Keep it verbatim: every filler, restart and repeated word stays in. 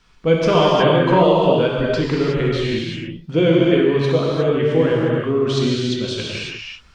But Tom never called for that particular pastry, though it was got ready for him when the girl received his message.